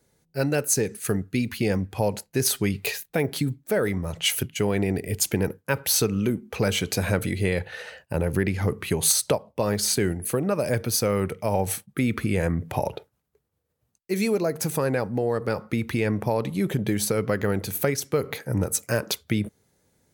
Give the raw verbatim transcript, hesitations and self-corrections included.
And that's it from B P M Pod this week. Thank you very much for joining. It's been an absolute pleasure to have you here, and I really hope you'll stop by soon for another episode of B P M Pod. If you would like to find out more about B P M Pod, you can do so by going to Facebook, and that's at B P M